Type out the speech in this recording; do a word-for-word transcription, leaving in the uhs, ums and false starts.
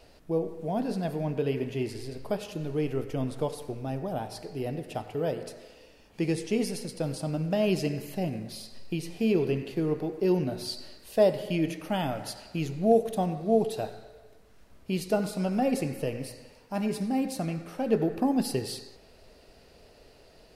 Well, why doesn't everyone believe in Jesus is a question the reader of John's Gospel may well ask at the end of chapter eight. Because Jesus has done some amazing things. He's healed incurable illness, fed huge crowds, he's walked on water. He's done some amazing things, and he's made some incredible promises.